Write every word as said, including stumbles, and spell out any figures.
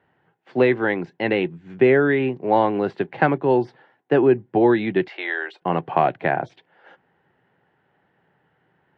flavorings, and a very long list of chemicals that would bore you to tears on a podcast.